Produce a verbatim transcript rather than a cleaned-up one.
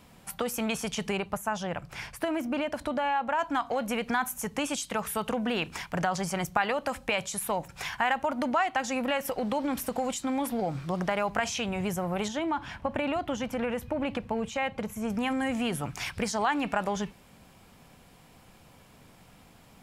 сто семьдесят четыре пассажира. Стоимость билетов туда и обратно от девятнадцати тысяч трёхсот рублей. Продолжительность полетов пять часов. Аэропорт Дубая также является удобным стыковочным узлом. Благодаря упрощению визового режима по прилету жители республики получают тридцатидневную визу. При желании продолжить